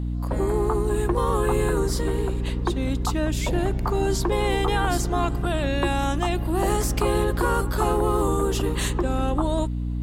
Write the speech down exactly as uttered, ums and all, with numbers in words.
Życie szybko zmienia smak mylany, łez kilka kałuży dało